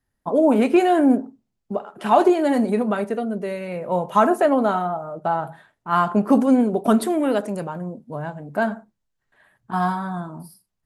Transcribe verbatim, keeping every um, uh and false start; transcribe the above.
오, 얘기는, 마- 가우디는 이름 많이 들었는데, 어, 바르셀로나가, 아, 그럼 그분 뭐 건축물 같은 게 많은 거야, 그러니까? 아.